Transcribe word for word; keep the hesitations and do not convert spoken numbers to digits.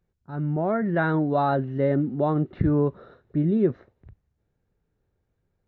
and more than what they want to believe.